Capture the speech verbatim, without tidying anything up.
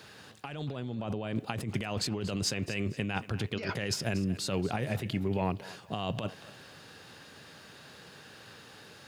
I don't blame him, by the way. I think the Galaxy would have done the same thing in that particular yeah. case, and so I, I think you move on. Uh, but